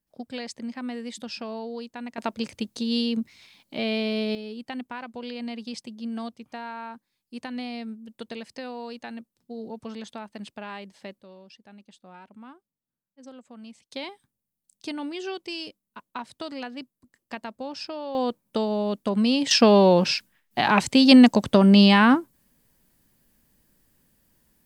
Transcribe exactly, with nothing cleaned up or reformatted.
κούκλες, την είχαμε δει στο σοου, ήταν καταπληκτική, ε, ήταν πάρα πολύ ενεργή στην κοινότητα. Ήτανε, το τελευταίο ήταν που, όπως λες, στο Athens Pride φέτος, ήταν και στο Άρμα. Δολοφονήθηκε και νομίζω ότι αυτό, δηλαδή, κατά πόσο το, το μίσος, αυτή η γυναικοκτονία